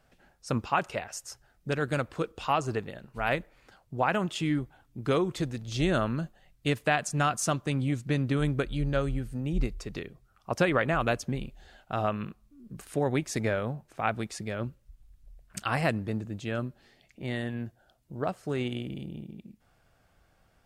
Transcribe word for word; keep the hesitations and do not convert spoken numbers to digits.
some podcasts that are going to put positive in, right? Why don't you go to the gym if that's not something you've been doing, but you know you've needed to do? I'll tell you right now, that's me. Um, four weeks ago, five weeks ago, I hadn't been to the gym in roughly